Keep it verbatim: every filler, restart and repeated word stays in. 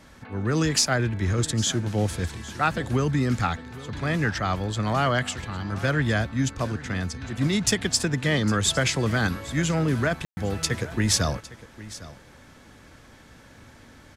We're really excited to be hosting Super Bowl fifty. Traffic will be impacted, so plan your travels and allow extra time, or better yet, use public transit. If you need tickets to the game or a special event, use only reputable ticket reseller.